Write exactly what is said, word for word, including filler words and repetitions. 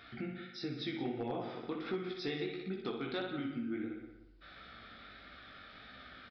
Blüten sind zygomorph und fünfzählig mit doppelter Blütenhülle.